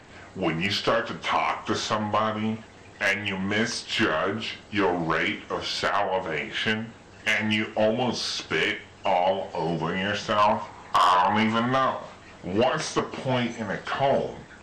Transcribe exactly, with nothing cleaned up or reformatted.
When you start to talk to somebody and you misjudge your rate of salivation and you almost spit all over yourself, I don't even know. What's the point in a comb